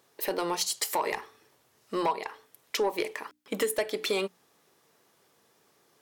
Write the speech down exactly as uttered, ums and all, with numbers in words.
Świadomość twoja, moja, człowieka. I to jest takie piękne.